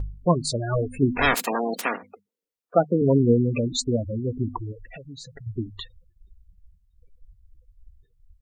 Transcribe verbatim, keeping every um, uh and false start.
Once an owl flew past an owl cat, flapping one wing against the other with equal at every second beat.